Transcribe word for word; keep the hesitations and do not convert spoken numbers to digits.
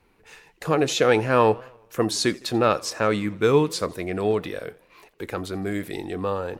kind of showing how, from soup to nuts, how you build something in audio becomes a movie in your mind.